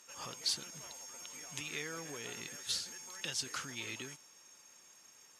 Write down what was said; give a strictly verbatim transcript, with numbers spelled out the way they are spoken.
Hudson. The airwaves as a creative